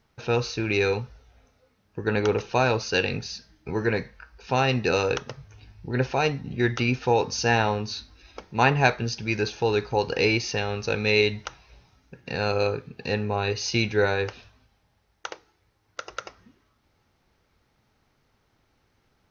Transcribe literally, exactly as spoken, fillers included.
F L Studio. We're gonna go to File Settings. We're gonna find uh, we're gonna find your default sounds. Mine happens to be this folder called A Sounds I made uh, in my C drive.